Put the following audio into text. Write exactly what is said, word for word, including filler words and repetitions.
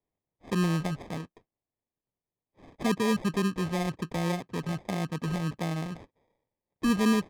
from the investigate. Her daughter didn't deserve to grow up with her father behind bars. Even this